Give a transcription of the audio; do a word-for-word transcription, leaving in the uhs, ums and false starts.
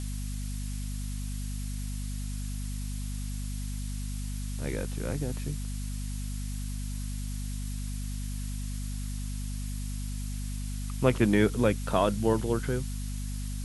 I got you, I got you. Like the new, like C O D World War Two?